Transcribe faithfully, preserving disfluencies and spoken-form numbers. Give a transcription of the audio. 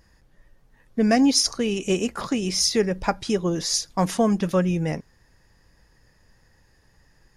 Le manuscrit est écrit sur le papyrus en forme de volumen.